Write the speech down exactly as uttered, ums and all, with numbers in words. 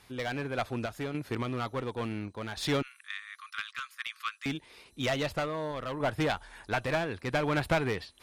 Leganés de la Fundación, firmando un acuerdo con, con Acción eh, contra el cáncer infantil, y haya estado Raúl García, lateral. ¿Qué tal? Buenas tardes.